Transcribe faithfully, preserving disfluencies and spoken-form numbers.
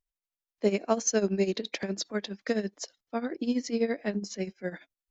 They also made transport of goods far easier and safer.